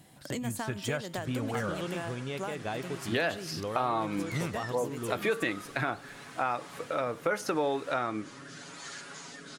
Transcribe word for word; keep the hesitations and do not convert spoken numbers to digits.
suggest to be aware of? Yes. Um, well, a few things. Uh, uh, first of all, um,